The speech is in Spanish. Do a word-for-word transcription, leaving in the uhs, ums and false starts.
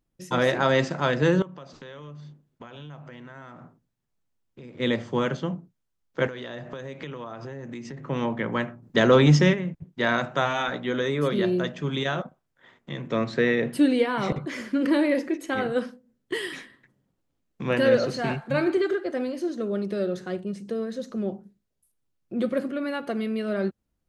A Sí, ve- a sí. veces, a veces esos paseos valen la pena eh, el esfuerzo, pero ya después de que lo haces, dices como que, bueno, ya lo hice, ya está, yo le digo, ya está Sí. chuleado, entonces, Chuliao. Nunca había eh, escuchado. bueno, Claro, o eso sí. sea, realmente yo creo que también eso es lo bonito de los hikings y todo eso. Es como, yo por ejemplo me da también miedo la altura.